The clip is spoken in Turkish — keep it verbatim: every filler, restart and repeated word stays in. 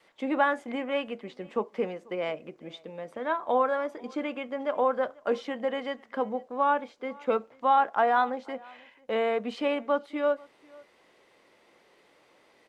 Çünkü ben Silivri'ye gitmiştim. Çok temiz diye gitmiştim mesela. Orada mesela içeri girdiğimde orada aşırı derece kabuk var, işte çöp var, ayağına işte e, bir şey batıyor.